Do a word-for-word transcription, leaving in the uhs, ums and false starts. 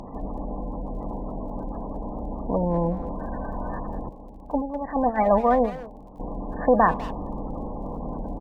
มึงกูไม่รู้จะทำยังไงแล้วเว้ยคือแบบ